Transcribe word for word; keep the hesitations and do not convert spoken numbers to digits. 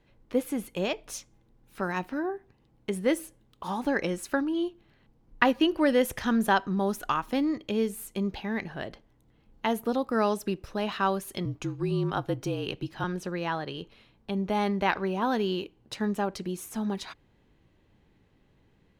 This is it? Forever? Is this all there is for me? I think where this comes up most often is in parenthood. As little girls, we play house and dream of the day it becomes a reality, and then that reality turns out to be so much harder.